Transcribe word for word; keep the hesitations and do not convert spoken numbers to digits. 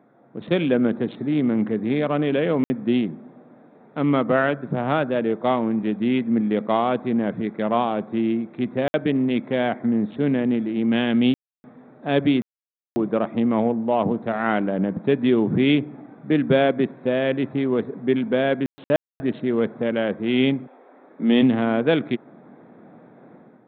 وسلم تسليما كثيرا إلى يوم الدين. أما بعد، فهذا لقاء جديد من لقاءاتنا في قراءة كتاب النكاح من سنن الإمام أبي داود رحمه الله تعالى. نبتدئ فيه بالباب الثالث بالباب السادس والثلاثين من هذا الكتاب.